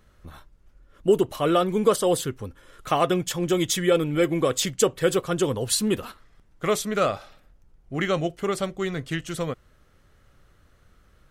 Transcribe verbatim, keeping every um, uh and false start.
모두 반란군과 싸웠을 뿐 가등 청정이 지휘하는 왜군과 직접 대적한 적은 없습니다. 그렇습니다. 우리가 목표로 삼고 있는 길주성은